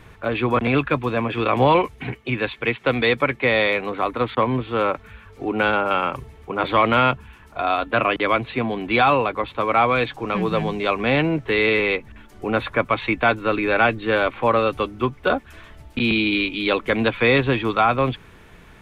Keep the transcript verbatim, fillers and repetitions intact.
eh, juvenil que podem ajudar molt, i després també perquè nosaltres som eh, una, una zona eh, de rellevància mundial. La Costa Brava és coneguda uh-huh. mundialment, té unes capacitats de lideratge fora de tot dubte, i, i el que hem de fer és ajudar doncs,